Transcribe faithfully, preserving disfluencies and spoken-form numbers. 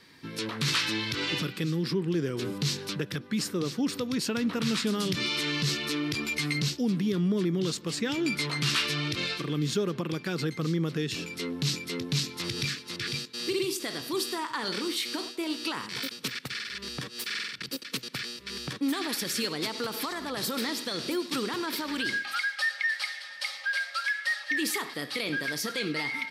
I perquè no us oblideu de que Pista de Fusta avui serà internacional. Un dia molt i molt especial per l'emissora, per la casa i per mi mateix. Pista de Fusta al Rouge Cocktail Club. Nova sessió ballable fora de les zones del teu programa favorit. Dissabte trenta de setembre,